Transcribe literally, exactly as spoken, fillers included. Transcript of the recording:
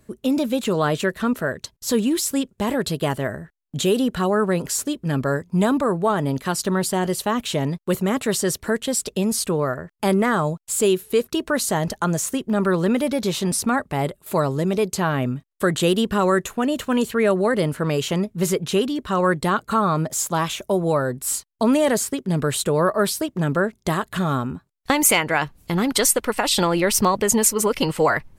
Individualize your comfort so you sleep better together. J D Power ranks Sleep Number number one in customer satisfaction with mattresses purchased in-store. And now, save fifty percent on the Sleep Number Limited Edition Smart Bed for a limited time. For J D Power twenty twenty-three award information, visit j d power dot com slash awards. Only at a Sleep Number store or sleep number dot com. I'm Sandra, and I'm just the professional your small business was looking for.